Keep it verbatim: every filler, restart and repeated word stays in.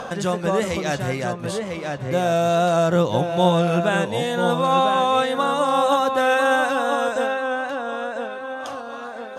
انجام بده هیئت هیئت بشه در ام البنین وای مادر